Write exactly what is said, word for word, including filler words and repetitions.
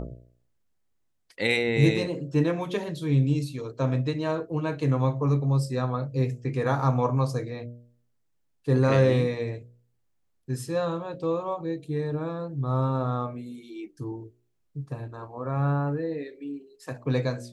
Sí, Eh, tiene, tiene muchas en sus inicios. También tenía una que no me acuerdo cómo se llama, este, que era Amor no sé qué, que es la ok. de Deseame todo lo que quieras, mami, tú estás enamorada de mí. Esa es cool canción.